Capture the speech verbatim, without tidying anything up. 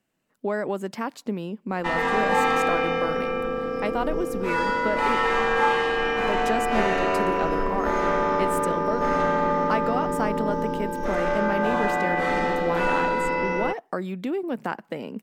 Where it was attached to me, my left wrist started burning. I thought it was weird, but it but just moved it to the other arm. It still burned. I go outside to let the kids play, and my neighbor stared at me with wide eyes. What are you doing with that thing?